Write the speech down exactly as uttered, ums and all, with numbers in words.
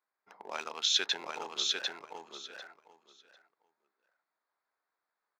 while I was sitting while I was sitting over there.